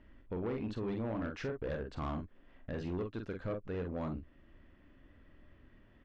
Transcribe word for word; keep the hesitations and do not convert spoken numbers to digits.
But wait until we go on our trip, added Tom, as he looked at the cup they had won.